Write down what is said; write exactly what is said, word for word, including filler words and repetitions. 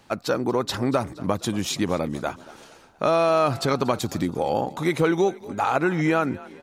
맞장구로 장단 맞춰주시기 바랍니다. 아, 제가 또 맞춰드리고 그게 결국 나를 위한